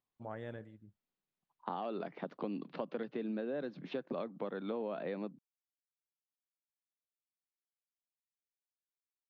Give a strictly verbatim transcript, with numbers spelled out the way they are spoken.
معينة دي دي هقول لك هتكون فترة المدارس بشكل أكبر، اللي هو أيام